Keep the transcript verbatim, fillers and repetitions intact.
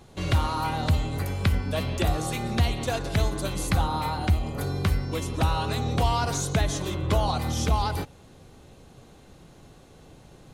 The designated Hilton style with running water specially bought, shot.